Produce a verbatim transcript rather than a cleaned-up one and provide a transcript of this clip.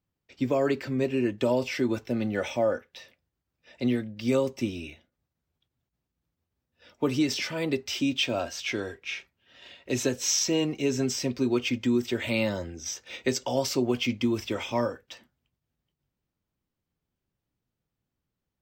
You've already committed adultery with them in your heart, and you're guilty. What he is trying to teach us, church, is that sin isn't simply what you do with your hands. It's also what you do with your heart.